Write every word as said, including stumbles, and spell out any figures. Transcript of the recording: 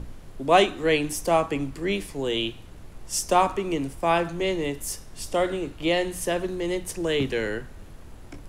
light rain stopping briefly, stopping in five minutes, starting again seven minutes later.